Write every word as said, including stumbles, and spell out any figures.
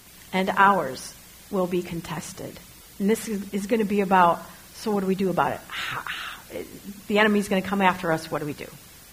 and ours will be contested. And this is, is going to be about, so what do we do about it? The enemy's going to come after us. What do we do?